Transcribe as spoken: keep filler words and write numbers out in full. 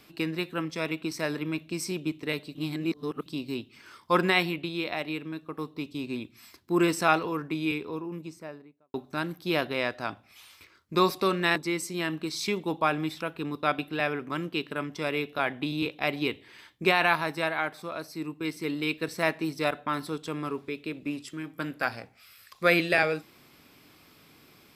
केंद्रीय कर्मचारियों की सैलरी में किसी भी तरह की गहनी की गई और न ही डीए एरियर में कटौती की गई। पूरे साल और डीए और उनकी सैलरी का भुगतान किया गया था। दोस्तों, न जेसीएम के शिव गोपाल मिश्रा के मुताबिक लेवल वन के कर्मचारियों का डीए एरियर ग्यारह हजार आठ सौ अस्सी रुपये से लेकर सैंतीस हजार पाँच सौ चौवन रुपये के बीच में बनता है। वही लेवल